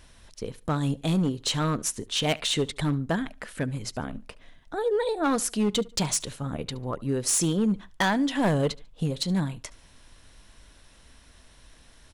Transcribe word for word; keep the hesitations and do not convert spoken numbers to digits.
If by any chance the cheque should come back from his bank, I may ask you to testify to what you have seen and heard here tonight.